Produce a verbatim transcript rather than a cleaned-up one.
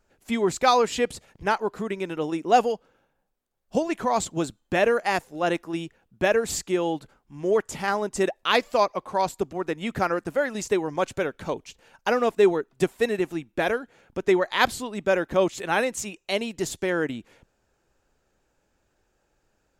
fewer scholarships, not recruiting at an elite level. Holy Cross was better athletically, better skilled, more talented, I thought, across the board than UConn, or at the very least, they were much better coached. I don't know if they were definitively better, but they were absolutely better coached, and I didn't see any disparity